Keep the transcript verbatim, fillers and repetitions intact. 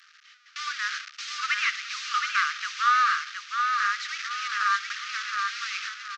โอ้นะโอ้ก็ไม่ได้อยากจะยุ่งหรอกค่ะแต่ว่าแต่ว่าช่วยเคลียร์ทางช่วยเคลียร์ทางหน่อย